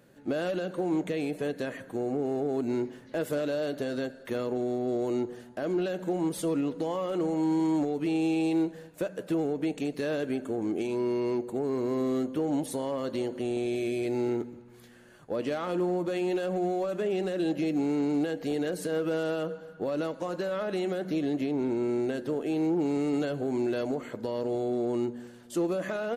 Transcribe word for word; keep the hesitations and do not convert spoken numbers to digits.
ما لكم كيف تحكمون أفلا تذكرون أم لكم سلطان مبين فأتوا بكتابكم إن كنتم صادقين وجعلوا بينه وبين الجنة نسبا ولقد علمت الجنة إنهم لمحضرون سبحان